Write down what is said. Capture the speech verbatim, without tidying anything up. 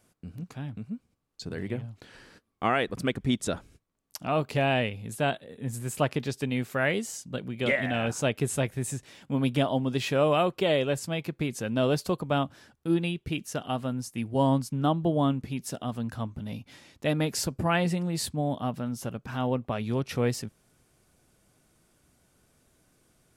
Mm-hmm. Okay. Mm-hmm. So there, there you go. go. All right, let's make a pizza. Okay, is that is this like a, just a new phrase? Like we got, yeah. you know, it's like it's like this is when we get on with the show. Okay, let's make a pizza. No, let's talk about Ooni Pizza Ovens, the world's number one pizza oven company. They make surprisingly small ovens that are powered by your choice of